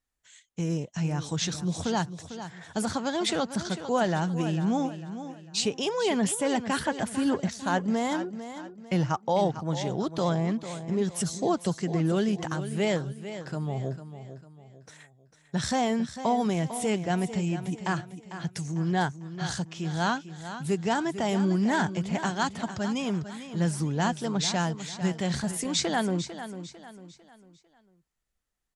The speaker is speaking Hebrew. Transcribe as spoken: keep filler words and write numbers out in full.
היה חושך מוחלט. אז החברים שלו צחקו עליו ואיימו שאם הוא ינסה לקחת אפילו אחד מהם אל האור, כמו שהוא טוען, הם ירצחו אותו כדי לא להתעבר כמוהו. לכן אור מייצג גם את הידיעה, התבונה, החקירה, וגם את האמונה, את הארת הפנים לזולת למשל, ואת היחסים שלנו.